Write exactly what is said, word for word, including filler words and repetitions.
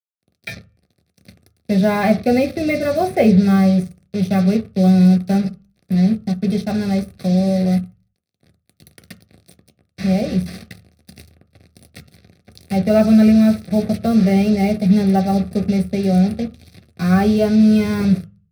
Eu já, é porque eu nem filmei pra vocês, mas eu já boi planta, né? Já fui deixar na escola. E é isso. Aí tô lavando ali umas roupas também, né? Terminando de lavar a roupa que eu comecei ontem. Aí a minha